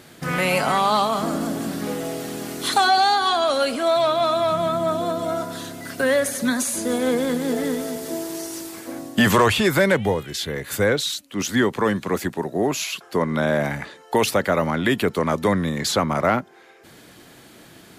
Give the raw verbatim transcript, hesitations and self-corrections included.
May all oh, your Christmases. Η βροχή δεν εμπόδισε χθες τους δύο πρώην πρωθυπουργούς, τον ε, Κώστα Καραμανλή και τον Αντώνη Σαμαρά,